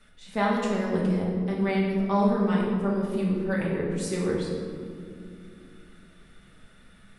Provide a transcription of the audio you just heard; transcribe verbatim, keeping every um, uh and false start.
She found the trail again and ran with all her might from a few of her angry pursuers.